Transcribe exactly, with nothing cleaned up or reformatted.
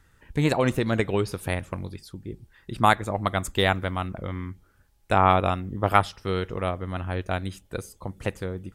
bin ich jetzt auch nicht immer der größte Fan von, muss ich zugeben. Ich mag es auch mal ganz gern, wenn man ähm, da dann überrascht wird oder wenn man halt da nicht das komplette, die